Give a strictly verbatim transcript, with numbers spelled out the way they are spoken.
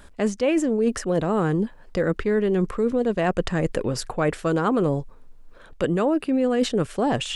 As days and weeks went on, there appeared an improvement of appetite that was quite phenomenal, but no accumulation of flesh.